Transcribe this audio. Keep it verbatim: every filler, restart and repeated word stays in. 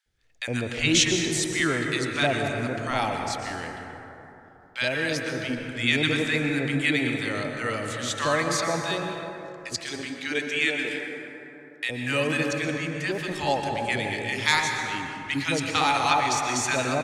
And the patient in spirit is better than the proud in spirit. Better is the, be- the end of a thing than the beginning of thereof. If you're starting something, it's going to be good at the end of it. And know that it's going to be difficult at the beginning. It has to be, because God obviously set it up